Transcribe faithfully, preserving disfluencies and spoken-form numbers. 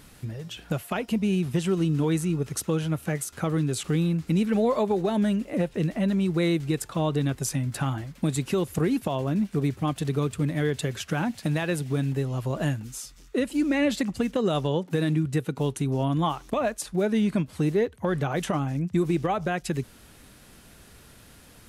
Midge. The fight can be visually noisy with explosion effects covering the screen, and even more overwhelming if an enemy wave gets called in at the same time. Once you kill three Fallen, you'll be prompted to go to an area to extract, and that is when the level ends. If you manage to complete the level, then a new difficulty will unlock. But whether you complete it or die trying, you will be brought back to the